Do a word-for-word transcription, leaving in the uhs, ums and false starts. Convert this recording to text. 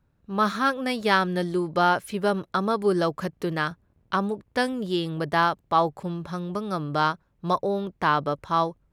ꯃꯍꯥꯛꯅ ꯌꯥꯝꯅ ꯂꯨꯕ ꯐꯤꯚꯝ ꯑꯃꯕꯨ ꯂꯧꯈꯠꯇꯨꯅ ꯑꯃꯨꯛꯇꯪ ꯌꯦꯡꯕꯗ ꯄꯥꯎꯈꯨꯝ ꯐꯪꯕ ꯉꯝꯕ ꯃꯑꯣꯡ ꯇꯥꯕꯐꯥꯎ